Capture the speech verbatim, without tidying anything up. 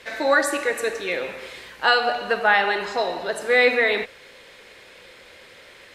Four secrets with you of the violin hold. What's very, very important.